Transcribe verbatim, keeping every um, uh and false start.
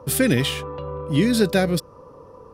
To finish, use a dab of